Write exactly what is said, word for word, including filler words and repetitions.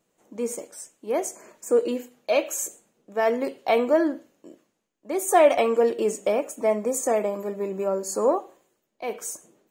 this x. Yes, so if x value angle, this side angle is x, then this side angle will be also x.